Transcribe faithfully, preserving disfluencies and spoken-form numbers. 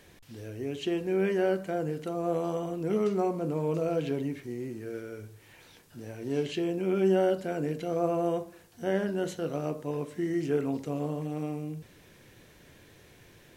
Derrière chez nous, il y a tant de temps, nous l'emmenons la jolie fille. Derrière chez nous, il y a tant de temps, elle ne sera pas figée longtemps.